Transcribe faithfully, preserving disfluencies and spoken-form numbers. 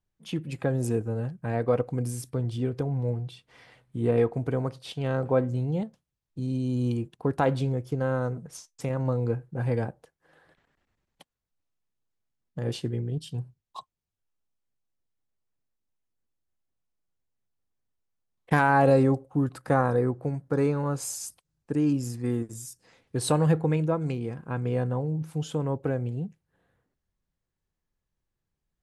tipo de camiseta, né? Aí agora, como eles expandiram, tem um monte. E aí eu comprei uma que tinha golinha e cortadinho aqui na, sem a manga da regata. Aí eu achei bem bonitinho. Cara, eu curto, cara. Eu comprei umas três vezes. Eu só não recomendo a meia. A meia não funcionou pra mim.